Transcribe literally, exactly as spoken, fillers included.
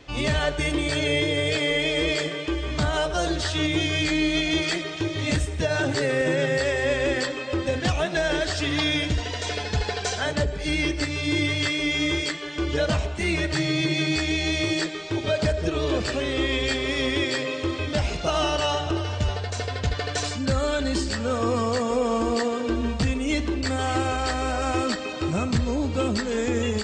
يا دنيا ما ظل شي يستاهل دمعنا شي، انا بايدي جرحت ايدي وبقت روحي محتارة. شلون شلون دنيتنا هم وقهري